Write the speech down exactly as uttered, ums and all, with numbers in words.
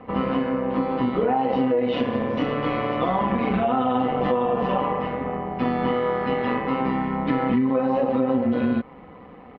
Congratulations on behalf of all you ever need.